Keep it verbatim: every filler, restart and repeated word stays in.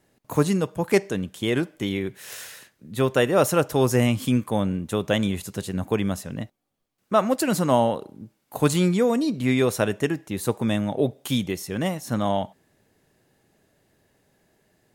個人のポケットに消えるっていう状態では、それは当然貧困状態にいる人たちで残りますよね。まあもちろんその個人用に流用されてるっていう側面は大きいですよね。その